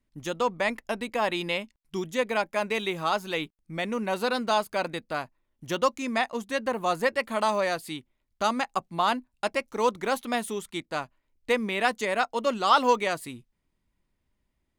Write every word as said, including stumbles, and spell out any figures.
ਜਦੋਂ ਬੈਂਕ ਅਧਿਕਾਰੀ ਨੇ ਦੂਜੇ ਗ੍ਰਾਹਕਾਂ ਦੇ ਲਿਹਾਜ਼ ਲਈ ਮੈਨੂੰ ਨਜ਼ਰਅੰਦਾਜ਼ ਕਰ ਦਿੱਤਾ ਜਦੋਂ ਕਿ ਮੈਂ ਉਸ ਦੇ ਦਰਵਾਜ਼ੇ 'ਤੇ ਖੜ੍ਹਾ ਹੋਇਆ ਸੀ ਤਾਂ ਮੈਂ ਅਪਮਾਨ ਅਤੇ ਕ੍ਰੋਧਗ੍ਰਸਤ ਮਹਿਸੂਸ ਕੀਤਾ, ਤੇ ਮੇਰਾ ਚਿਹਰਾ ਉਦੋਂ ਲਾਲ ਹੋ ਗਿਆ ਸੀ।